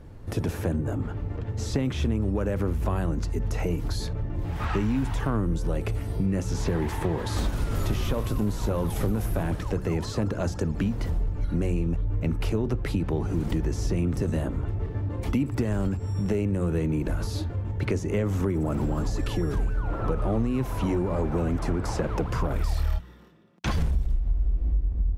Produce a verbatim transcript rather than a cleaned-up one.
to defend them, sanctioning whatever violence it takes. They use terms like necessary force to shelter themselves from the fact that they have sent us to beat, maim, and kill the people who would do the same to them. Deep down, they know they need us, because everyone wants security, but only a few are willing to accept the price.